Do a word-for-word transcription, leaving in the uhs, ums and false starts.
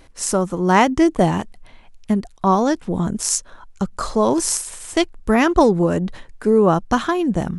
So the lad did that, and all at once a close, thick bramblewood grew up behind them.